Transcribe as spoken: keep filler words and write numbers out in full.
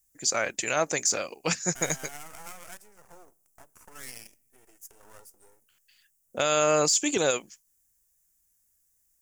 Because I do not think so. I, I, I just hope, I pray that it's a Wrestling. Uh, speaking of